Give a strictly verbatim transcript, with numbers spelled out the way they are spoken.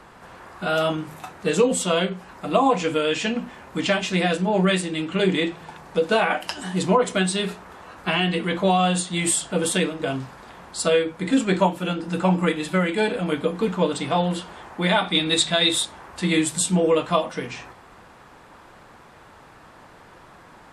Um, there's also a larger version which actually has more resin included, but that is more expensive and it requires use of a sealant gun. So because we're confident that the concrete is very good and we've got good quality holes, we're happy in this case to use the smaller cartridge.